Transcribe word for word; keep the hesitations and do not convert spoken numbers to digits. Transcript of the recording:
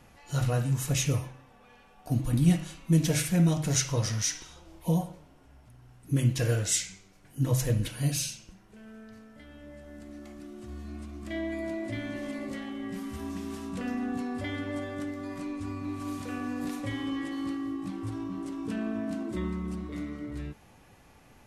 La ràdio fa això, companyia mentre fem altres coses o mentre no fem res.